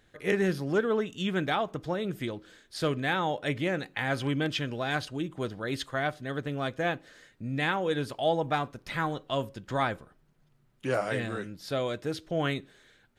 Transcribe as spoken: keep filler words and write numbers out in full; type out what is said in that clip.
It has literally evened out the playing field. So now, again, as we mentioned last week with racecraft and everything like that, now it is all about the talent of the driver. Yeah, I and agree. And so at this point,